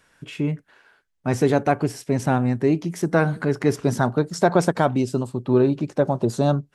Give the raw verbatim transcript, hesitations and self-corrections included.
Mas você já está com esses pensamentos aí? O que que você está com esse pensamento? O que que você está com essa cabeça no futuro aí? O que que está acontecendo?